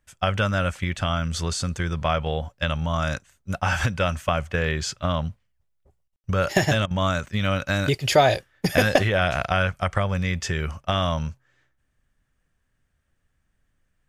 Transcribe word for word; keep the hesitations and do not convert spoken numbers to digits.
I've done that a few times, listened through the Bible in a month. I haven't done five days, um, but in a month, you know, and you can try it. and it, yeah, I, I probably need to. Um,